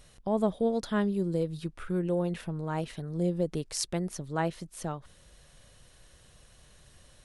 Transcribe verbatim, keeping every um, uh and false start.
All the whole time you live, you purloin from life and live at the expense of life itself.